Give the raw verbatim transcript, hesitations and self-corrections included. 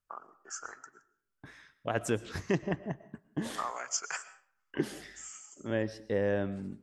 اه كسر انت كده. واحد صفر. اه واحد صفر. ماشي. أم...